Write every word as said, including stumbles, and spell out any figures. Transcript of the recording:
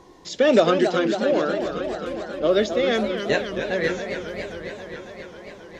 Spend a hundred times more. Oh, there's Dan. Yep, there he is.